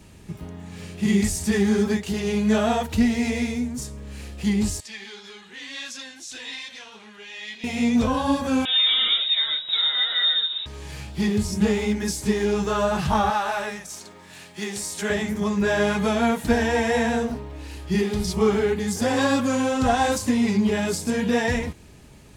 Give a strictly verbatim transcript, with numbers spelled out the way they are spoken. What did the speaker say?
He's still the King of Kings. He's still the risen Savior, reigning over. His name is still the highest. His strength will never fail. His word is everlasting yesterday.